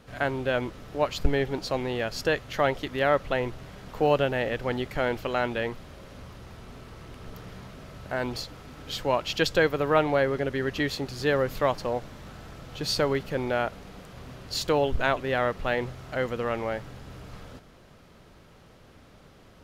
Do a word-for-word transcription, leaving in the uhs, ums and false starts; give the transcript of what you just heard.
and um, watch the movements on the uh, stick. Try and keep the aeroplane coordinated when you cone for landing. And just watch, just over the runway we're going to be reducing to zero throttle, just so we can uh, stall out the aeroplane over the runway.